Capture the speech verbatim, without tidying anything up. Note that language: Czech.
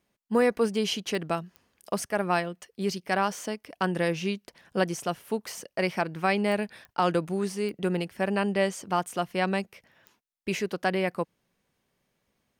Moje pozdější četba. Oscar Wilde, Jiří Karásek, André Gide, Ladislav Fuchs, Richard Weiner, Aldo Buzy, Dominik Fernandez, Václav Jamek. Píšu to tady jako